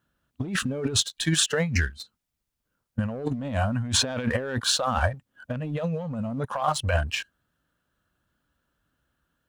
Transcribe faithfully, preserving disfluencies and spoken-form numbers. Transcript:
Leif noticed two strangers, an old man who sat at Eric's side, and a young woman on the cross bench.